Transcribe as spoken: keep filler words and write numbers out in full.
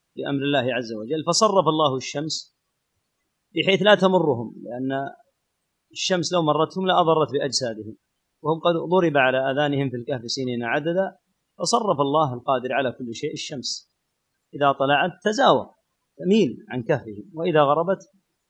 بأمر الله عز وجل، فصرف الله الشمس بحيث لا تمرهم، لأن الشمس لو مرتهم لأضرت بأجسادهم، وهم قد ضرب على آذانهم في الكهف سنين عددا، فصرف الله القادر على كل شيء الشمس إذا طلعت تزاور تميل عن كهفهم، وإذا غربت